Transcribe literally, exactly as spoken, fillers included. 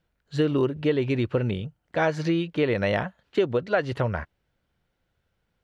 जोलुर गेलेगिरिफोरनि गाज्रि गेलेनाया जोबोद लाजिथावना।